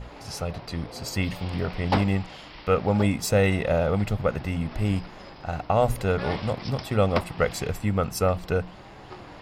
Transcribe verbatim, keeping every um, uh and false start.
decided to secede from the European Union. But when we say uh, when we talk about the D U P, uh, after or not not too long after Brexit, a few months after,